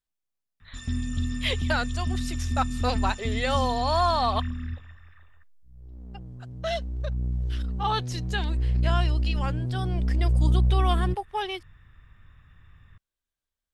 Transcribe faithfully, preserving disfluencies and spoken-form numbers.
야, 조금씩 싸서 말려. 아, 진짜. 야, 여기 완전 그냥 고속도로 한복판이